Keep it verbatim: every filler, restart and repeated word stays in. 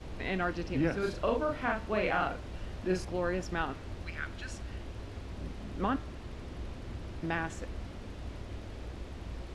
Argentina. Yes. So it's over halfway up this glorious mountain. We have just mon- massive.